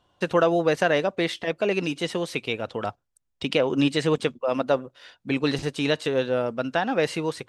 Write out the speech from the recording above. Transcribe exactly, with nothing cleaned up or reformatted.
से थोड़ा वो वैसा रहेगा पेस्ट टाइप का, लेकिन नीचे से वो सिकेगा थोड़ा। ठीक है, वो नीचे से वो चिप मतलब बिल्कुल जैसे चीला च- बनता है ना, वैसे ही वो सिक